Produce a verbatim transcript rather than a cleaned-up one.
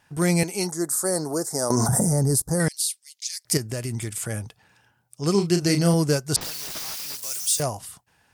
bring an injured friend with him, and his parents rejected that injured friend. Little did they know that the son was talking about himself.